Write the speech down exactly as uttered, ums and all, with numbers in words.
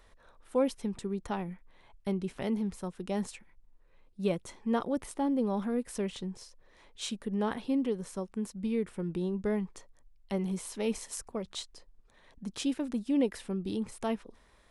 forced him to retire and defend himself against her. Yet, notwithstanding all her exertions, she could not hinder the Sultan's beard from being burnt, and his face scorched, the chief of the eunuchs from being stifled.